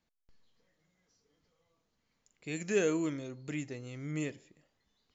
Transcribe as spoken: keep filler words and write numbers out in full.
когда умер британи мерфи